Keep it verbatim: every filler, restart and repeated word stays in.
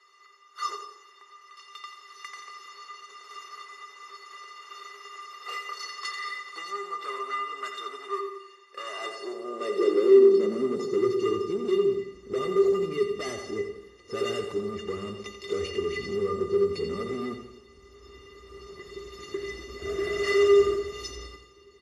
اینجوری مطابقانه مطالبی رو از مجله های روزنامه مختلف گرفتیم بریم با هم بخونیم، یه بحث سر هر کدومش با هم داشته باشیم. اینو من بذارم کنار.